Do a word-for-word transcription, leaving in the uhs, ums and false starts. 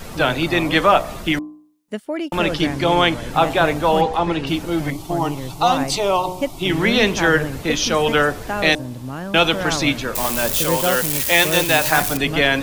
done. He didn't give up. He The forty I'm going to keep going. I've got a goal. I'm going to keep moving forward until he re-injured his shoulder and another procedure on that shoulder. And then that happened again.